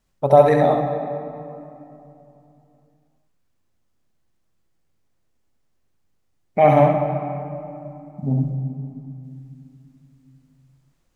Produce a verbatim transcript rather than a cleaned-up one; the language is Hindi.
बता देना। हाँ हाँ। हम्म।